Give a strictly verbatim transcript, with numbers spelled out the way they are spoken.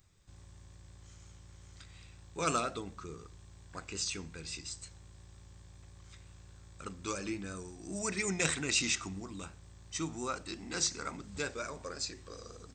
Voilà, donc euh, ma question persiste. ردوا علينا ووريونا خنا شيشكم والله. شوفوا هاد الناس اللي راهم تدافعوا برانسيب